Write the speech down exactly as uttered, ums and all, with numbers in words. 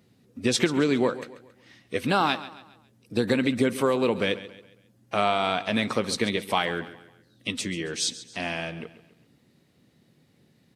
This could really work. If not, they're going to be good for a little bit, uh, and then Cliff is going to get fired in two years, and